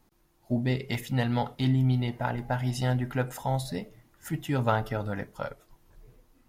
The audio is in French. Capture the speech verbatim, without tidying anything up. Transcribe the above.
Roubaix est finalement éliminé par les Parisiens du Club français, futurs vainqueurs de l'épreuve.